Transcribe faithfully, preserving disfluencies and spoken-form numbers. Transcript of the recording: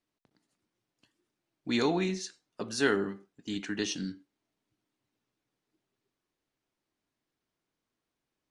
We always observe the tradition.